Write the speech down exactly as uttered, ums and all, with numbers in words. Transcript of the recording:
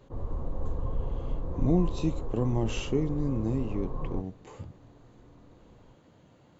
мультик про машины на ютуб